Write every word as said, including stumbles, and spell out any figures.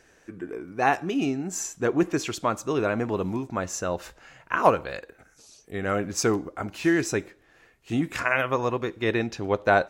that means that with this responsibility that I'm able to move myself out of it, you know? And so I'm curious, like, can you kind of a little bit get into what that